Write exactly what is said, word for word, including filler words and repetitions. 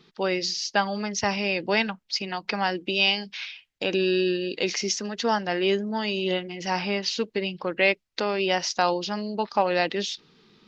pues dan un mensaje bueno, sino que más bien el, existe mucho vandalismo y el mensaje es súper incorrecto y hasta usan vocabularios